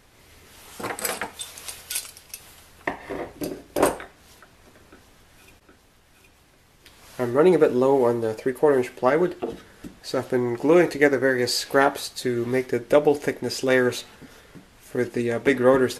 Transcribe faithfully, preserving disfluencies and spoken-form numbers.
I'm running a bit low on the three quarter inch plywood, so I've been gluing together various scraps to make the double thickness layers for the uh, big rotors